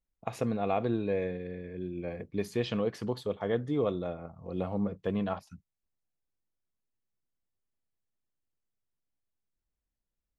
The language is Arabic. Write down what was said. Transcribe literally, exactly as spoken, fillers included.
احسن من العاب ال- البلاي ستيشن واكس بوكس والحاجات دي، ولا ولا هم التانيين احسن؟